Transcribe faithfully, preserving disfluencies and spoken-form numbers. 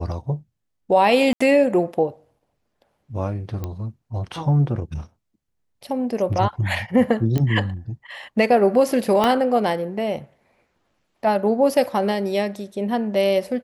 뭐라고? 와일드 로봇. 와일드 로봇? 어, 어, 처음 들어봐. 처음 들어봐. 무슨, 무슨 내용인데? 내가 로봇을 좋아하는 건 아닌데, 그러니까 로봇에 관한 이야기이긴 한데,